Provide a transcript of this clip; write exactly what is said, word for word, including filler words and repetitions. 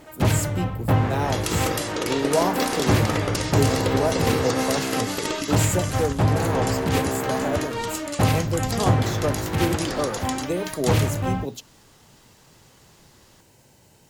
we speak with mouths, loftily, with threatening oppression. They set their mouths against the heavens, and their tongue strikes through the earth. Therefore his people